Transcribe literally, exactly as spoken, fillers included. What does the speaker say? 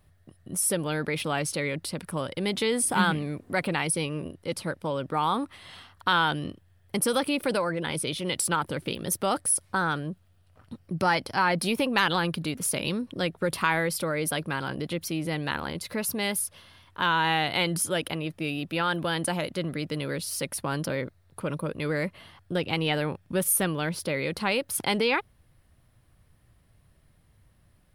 similar racialized stereotypical images, mm-hmm. um, recognizing it's hurtful and wrong. Um, and so lucky for the organization, it's not their famous books. Um, but uh, do you think Madeline could do the same? Like retire stories like Madeline the Gypsies and Madeline's Christmas uh, and like any of the Beyond ones. I didn't read the newer six ones or quote unquote newer, like any other with similar stereotypes. And they are